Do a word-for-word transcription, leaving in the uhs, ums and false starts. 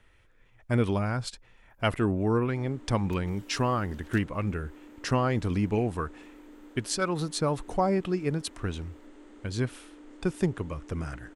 And at last, after whirling and tumbling, trying to creep under, trying to leap over, it settles itself quietly in its prison, as if to think about the matter.